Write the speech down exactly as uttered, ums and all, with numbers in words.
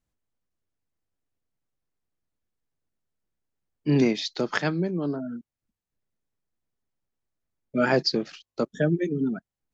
ماشي، طب خمن وانا. واحد صفر، طب خمن وانا معاك.